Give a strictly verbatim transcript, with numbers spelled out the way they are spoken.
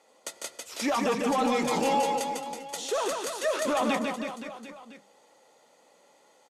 Fier de toi, négro. Peur de...